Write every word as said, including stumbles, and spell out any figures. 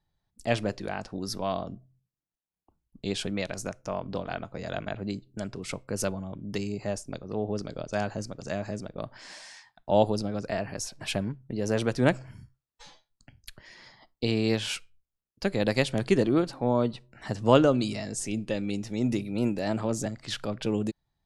S betű áthúzva, és hogy miért ez lett a dollárnak a jele, mert hogy így nem túl sok köze van a D-hez, meg az O-hoz, meg az L-hez, meg az L-hez, meg a A-hoz, meg az R-hez sem, ugye az S betűnek. És tök érdekes, mert kiderült, hogy hát valamilyen szinten, mint mindig minden hozzánk is kapcsolódik